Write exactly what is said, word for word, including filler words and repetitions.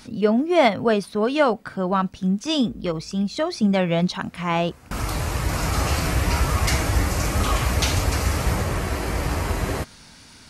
永远为所有渴望平静、有心修行的人敞开。